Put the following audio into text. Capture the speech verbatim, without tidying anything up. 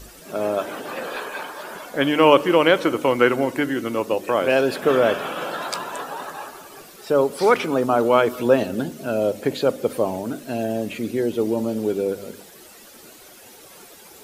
Uh, and you know, if you don't answer the phone, they won't give you the Nobel Prize. That is correct. So fortunately, my wife, Lynn, uh, picks up the phone, and she hears a woman with a